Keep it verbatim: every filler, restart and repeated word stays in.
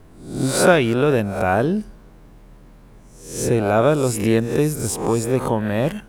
Usa hilo dental. Se lava los dientes después de comer.